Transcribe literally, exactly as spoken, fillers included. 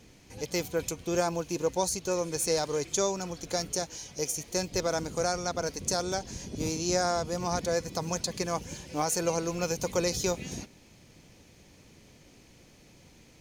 Esta infraestructura multipropósito donde se aprovechó una multicancha existente para mejorarla, para techarla, y hoy día vemos a través de estas muestras que nos, nos hacen los alumnos de estos colegios